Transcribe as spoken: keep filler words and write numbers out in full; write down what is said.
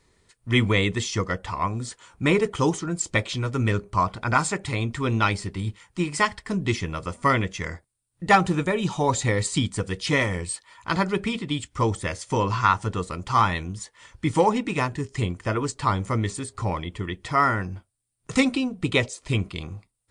Re weighed the sugar tongs, made a closer inspection of the milk pot, and ascertained to a nicety the exact condition of the furniture, down to the very horsehair seats of the chairs, and had repeated each process full half a dozen times, before he began to think that it was time for Missis Corney to return. Thinking begets thinking.